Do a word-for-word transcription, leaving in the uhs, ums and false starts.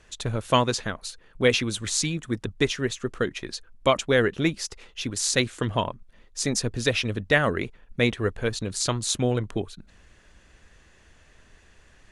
to her father's house, where she was received with the bitterest reproaches, but where at least she was safe from harm, since her possession of a dowry made her a person of some small importance.